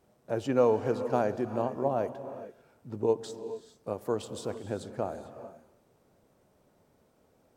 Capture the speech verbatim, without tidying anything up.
As you know, Hezekiah did not write the books, uh, First and Second Hezekiah.